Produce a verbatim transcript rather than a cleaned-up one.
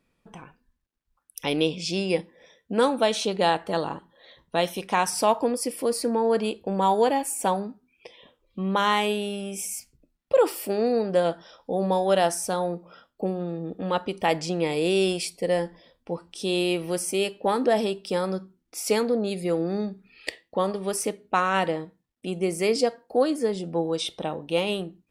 Tá. A energia não vai chegar até lá. Vai ficar só como se fosse uma, ori- uma oração mais profunda ou uma oração com uma pitadinha extra, porque você, quando é reikiano, sendo nível um, quando você para e deseja coisas boas para alguém,